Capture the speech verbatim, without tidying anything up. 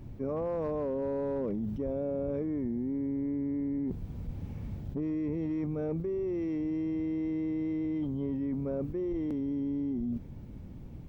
con trai mà bi mà bi